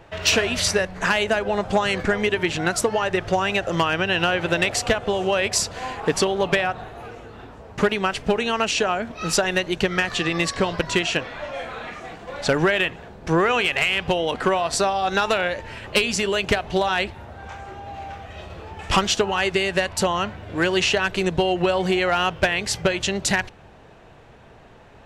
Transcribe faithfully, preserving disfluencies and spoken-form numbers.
Chiefs that, hey, they want to play in Premier Division. That's the way they're playing at the moment, and over the next couple of weeks, it's all about pretty much putting on a show and saying that you can match it in this competition. So Redden, brilliant handball across. Oh, another easy link-up play. Punched away there that time. Really sharking the ball well here are Banks. Beechin tapped.